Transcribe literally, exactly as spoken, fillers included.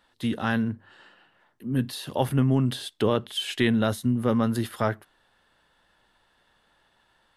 die einen mit offenem Mund dort stehen lassen, weil man sich fragt,